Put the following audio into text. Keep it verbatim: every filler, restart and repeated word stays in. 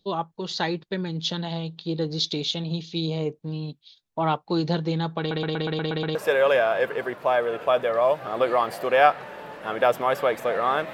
तो आपको साइट पे मेंशन है कि रजिस्ट्रेशन ही फी है इतनी और आपको इधर देना पड़ेगा। I said earlier, every player really played their role. Uh, Luke Ryan stood out. Um, he does most weeks, Luke Ryan.